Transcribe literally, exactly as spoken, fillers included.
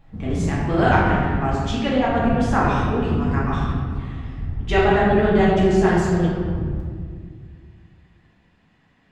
Gadis Apple akan lepas jika dia dapat dibersalah oleh mahkamah. Jabatan Mineral dan Jurusan Semula